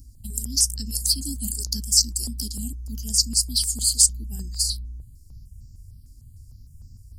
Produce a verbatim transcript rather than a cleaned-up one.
Algunas habían sido derrotadas el día anterior por las mismas fuerzas cubanas.